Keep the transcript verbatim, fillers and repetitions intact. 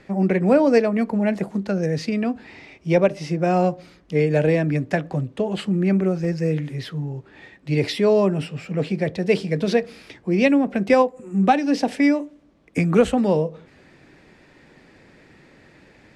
un renuevo de la Unión Comunal de Juntas de Vecinos y ha participado eh, la red ambiental con todos sus miembros desde el, su dirección o su, su lógica estratégica. Entonces, hoy día nos hemos planteado varios desafíos en grosso modo.